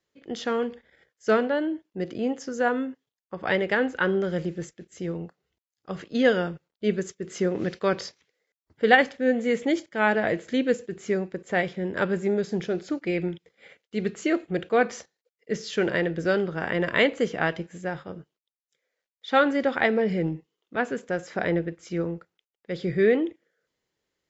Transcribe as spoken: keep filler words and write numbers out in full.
schauen, sondern mit ihnen zusammen auf eine ganz andere Liebesbeziehung, auf ihre Liebesbeziehung mit Gott. Vielleicht würden sie es nicht gerade als Liebesbeziehung bezeichnen, aber sie müssen schon zugeben, die Beziehung mit Gott ist schon eine besondere, eine einzigartige Sache. Schauen Sie doch einmal hin. Was ist das für eine Beziehung? Welche Höhen